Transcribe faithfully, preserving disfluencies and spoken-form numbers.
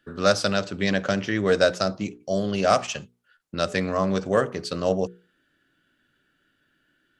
blessed enough to be in a country where that's not the only option. Nothing wrong with work. It's a noble